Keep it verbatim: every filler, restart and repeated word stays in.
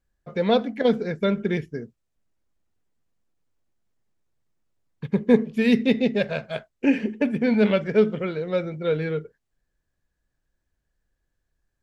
Matemáticas están tristes. Sí, tienen demasiados problemas dentro del libro.